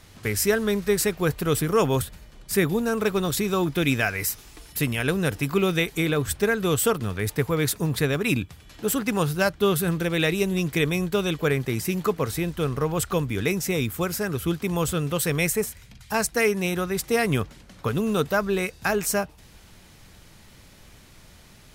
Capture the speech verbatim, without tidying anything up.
especialmente secuestros y robos, según han reconocido autoridades. Señala un artículo de El Austral de Osorno de este jueves once de abril. Los últimos datos revelarían un incremento del cuarenta y cinco por ciento en robos con violencia y fuerza en los últimos doce meses hasta enero de este año, con un notable alza